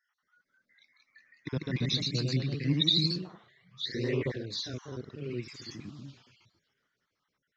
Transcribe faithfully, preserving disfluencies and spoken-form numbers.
La diferencia se debe al sábado y